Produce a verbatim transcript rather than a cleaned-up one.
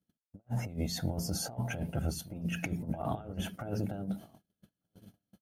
Matthews was the subject of a speech given by Irish President